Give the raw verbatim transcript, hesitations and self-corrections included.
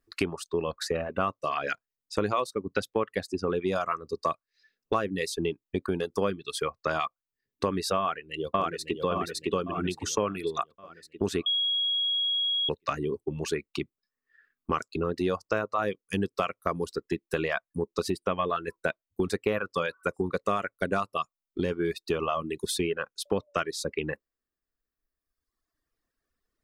tutkimustuloksia ja dataa. Ja se oli hauska, kun tässä podcastissa oli vieraana tota Live Nationin nykyinen toimitusjohtaja Tomi Saarinen, joka on myöskin toimiskin toiminut niin kuin Sonilla musiikki- tai joku musiikkimarkkinointijohtaja, tai en nyt tarkkaan muista titteliä, mutta siis tavallaan, että kun se kertoi, että kuinka tarkka data levyyhtiöllä on niin kuin siinä spotterissakin, että